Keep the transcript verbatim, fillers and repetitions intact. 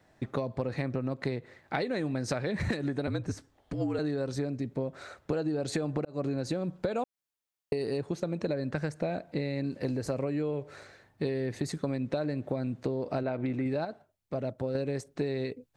por ejemplo, ¿no? Que ahí no hay un mensaje, literalmente es pura diversión, tipo, pura diversión, pura coordinación, pero eh, justamente la ventaja está en el desarrollo eh, físico-mental en cuanto a la habilidad para poder este